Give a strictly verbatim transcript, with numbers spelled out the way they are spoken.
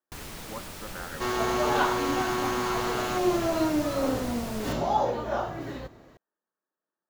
What's the matter?